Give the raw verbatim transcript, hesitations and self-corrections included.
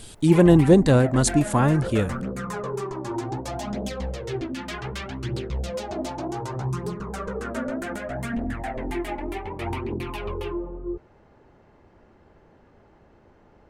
Even in winter, it must be fine here.